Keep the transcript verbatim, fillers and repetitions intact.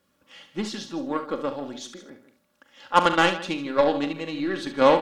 This is the work of the Holy Spirit. I'm a nineteen-year-old. Many, many years ago,